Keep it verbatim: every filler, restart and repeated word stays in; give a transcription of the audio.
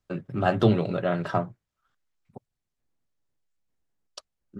蛮动容的，让人看。